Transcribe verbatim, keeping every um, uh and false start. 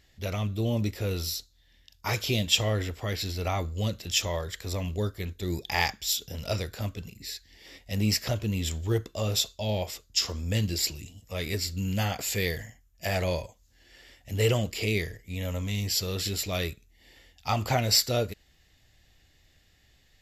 that I'm doing because I can't charge the prices that I want to charge because I'm working through apps and other companies. And these companies rip us off tremendously. Like, it's not fair at all. And they don't care, you know what I mean? So it's just like, I'm kind of stuck.